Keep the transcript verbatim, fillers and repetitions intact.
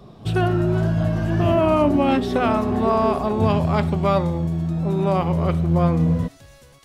ما شاء الله. الله أكبر الله أكبر.